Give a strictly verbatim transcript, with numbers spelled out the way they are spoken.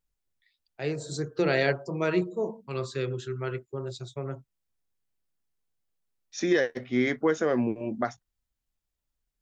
¿Ahí en su sector hay harto marisco o no se ve mucho el marisco en esa zona? Sí, aquí pues se ve mu- bastante